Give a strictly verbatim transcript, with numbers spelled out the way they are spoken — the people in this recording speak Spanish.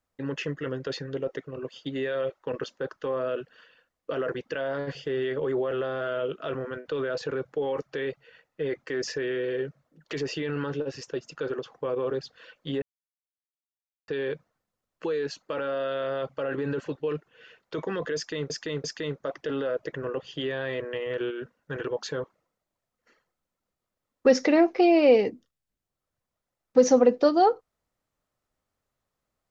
hay mucha implementación de la tecnología con respecto al, al arbitraje o igual al, al momento de hacer deporte, eh, que se, que se siguen más las estadísticas de los jugadores y este, pues para, para el bien del fútbol. ¿Tú cómo crees que, que, que impacte la tecnología en el, en el boxeo? Pues creo que, pues sobre todo,